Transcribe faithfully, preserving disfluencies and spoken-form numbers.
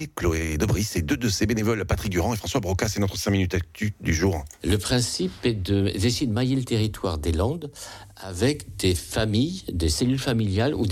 Chloé Debris et deux de ses bénévoles, Patrick Durand et François Broca. C'est notre cinq minutes actu du jour. Le principe est de, d'essayer de mailler le territoire des Landes avec des familles, des cellules familiales ou